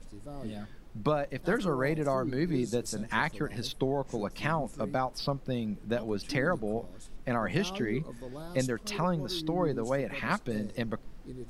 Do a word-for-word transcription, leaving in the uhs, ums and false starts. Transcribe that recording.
Yeah. But if there's a rated R movie that's an accurate historical account about something that was terrible in our history, and they're telling the story the way it happened, and